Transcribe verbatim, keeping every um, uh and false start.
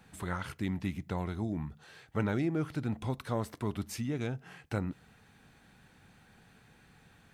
Recht im digitalen Raum. Wenn auch ihr möchtet einen Podcast produzieren, dann